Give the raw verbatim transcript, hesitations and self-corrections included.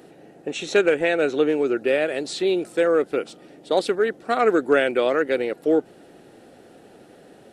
And she said that Hannah is living with her dad and seeing therapists. She's also very proud of her granddaughter, getting a four